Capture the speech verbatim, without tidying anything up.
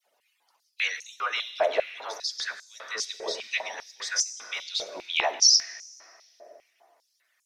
El río Alepa y algunos de sus afluentes depositan en la fosa sedimentos fluviales.